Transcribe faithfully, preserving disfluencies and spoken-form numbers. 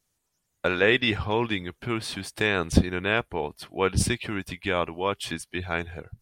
A lady holding a purse stands in an airport while a security guard watches behind her.